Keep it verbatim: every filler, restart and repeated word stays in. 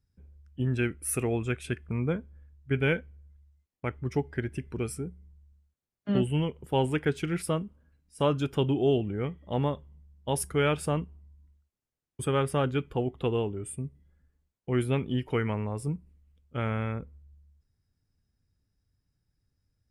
ince sıra olacak şeklinde. Bir de bak bu çok kritik burası. Hı. Tozunu fazla kaçırırsan sadece tadı o oluyor. Ama az koyarsan bu sefer sadece tavuk tadı alıyorsun. O yüzden iyi koyman lazım. Ee,